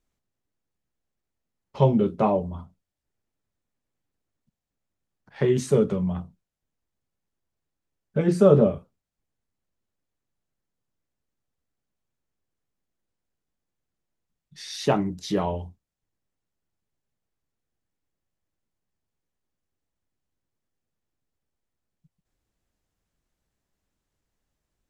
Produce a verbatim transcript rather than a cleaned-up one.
碰得到吗？黑色的吗？黑色的，橡胶，